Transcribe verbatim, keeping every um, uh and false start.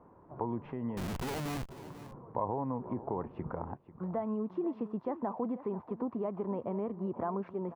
получения диплома, погонов и кортика. В здании училища сейчас находится Институт ядерной энергии и промышленности.